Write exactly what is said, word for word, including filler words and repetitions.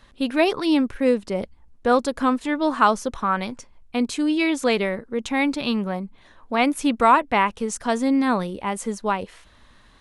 He greatly improved it, built a comfortable house upon it, and two years later returned to England, whence he brought back his cousin Nellie as his wife.